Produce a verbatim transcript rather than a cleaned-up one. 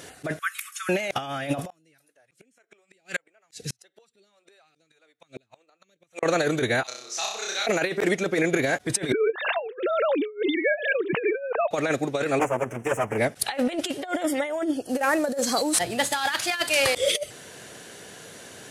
But பண்ணி முடிச்ச உடனே எங்க அப்பா வந்து இறந்துட்டாரு. ஃப்ரெண்ட் சர்க்கிள் வந்து யாரு அப்படின்னா செக் போஸ்ட்லாம் வந்து இதெல்லாம் விற்பாங்கல்ல, அவங்க அந்த மாதிரி பசங்களோட தான் இருந்திருக்கேன். சாப்பிட்றதுக்காக நிறைய பேர் வீட்டில் போய் நின்றுருக்கேன். பிச்சை எனக்கு கொடுப்பாரு, நல்லா சாப்பிட்டு திருப்தியா சாப்பிட்டுருக்கேன். I've been kicked out of my own grandmother's house. இந்த ஸ்டார் அக்ஷயாக்கு